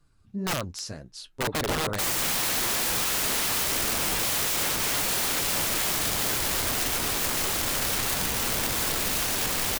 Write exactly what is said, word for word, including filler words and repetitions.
Nonsense, broken brain.